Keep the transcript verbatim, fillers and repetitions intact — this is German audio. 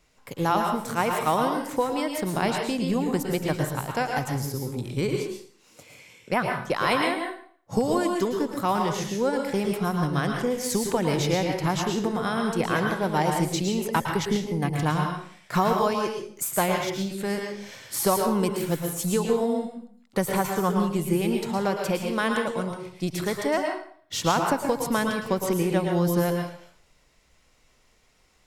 laufen drei Frauen vor mir, zum Beispiel jung bis mittleres Alter, also so wie ich. Ja, die eine, hohe, dunkelbraune Schuhe, cremefarbener Mantel, super leger, die Tasche überm Arm, die andere weiße Jeans, abgeschnitten, na klar, Cowboy-Style-Stiefel, Socken mit Verzierung, das hast du noch nie gesehen, toller Teddymantel und die dritte, schwarzer Kurzmantel, kurze Lederhose,